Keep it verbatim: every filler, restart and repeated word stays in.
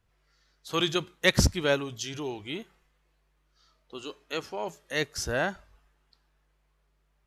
sorry जब x की value zero होगी तो जो f ऑफ x है